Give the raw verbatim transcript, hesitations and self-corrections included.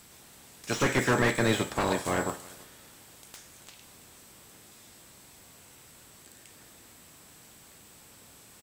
Just like if you're making these with polyfiber.